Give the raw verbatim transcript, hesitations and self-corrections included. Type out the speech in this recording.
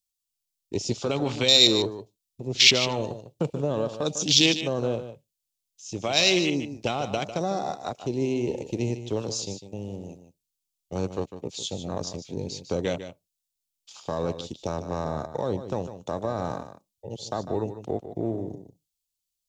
Esse frango velho no chão. Não, não vai falar desse jeito, não, né? Você vai dar, dar aquela, aquele, aquele retorno, assim, com um profissional, assim, você pega, fala que tava, ó, então, tava um sabor um pouco